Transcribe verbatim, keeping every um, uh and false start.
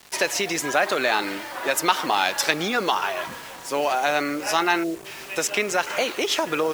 Jetzt hier diesen Salto lernen, jetzt mach mal, trainier mal. So, ähm, sondern das Kind sagt, ey, ich habe Lust.